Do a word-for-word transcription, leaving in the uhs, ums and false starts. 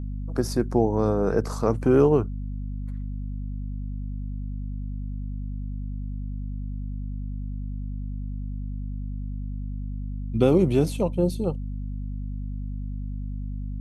P C pour euh, être un peu heureux. Ben oui, bien sûr, bien sûr.